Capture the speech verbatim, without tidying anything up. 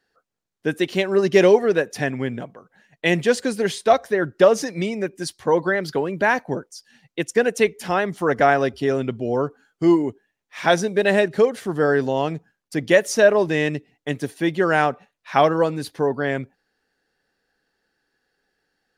that they can't really get over that ten win number. And just because they're stuck there doesn't mean that this program's going backwards. It's going to take time for a guy like Kalen DeBoer, who hasn't been a head coach for very long, to get settled in and to figure out how to run this program